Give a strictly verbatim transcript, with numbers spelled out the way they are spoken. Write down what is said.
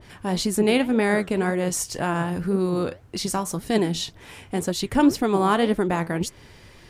Uh, she's a Native American artist uh, who, she's also Finnish, and so she comes from a lot of different backgrounds.